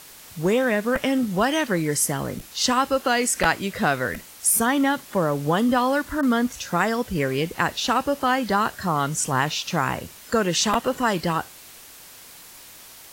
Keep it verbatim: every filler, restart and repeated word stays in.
Wherever and whatever you're selling, Shopify's got you covered. Sign up for a one dollar per month trial period at shopify.com slash try. Go to Shopify.